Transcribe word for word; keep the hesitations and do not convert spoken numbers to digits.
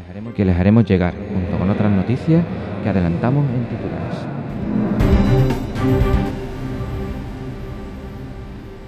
Que les haremos llegar, junto con otras noticias que adelantamos en titulares.